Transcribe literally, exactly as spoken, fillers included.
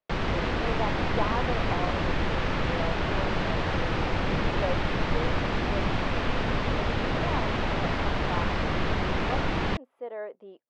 Consider the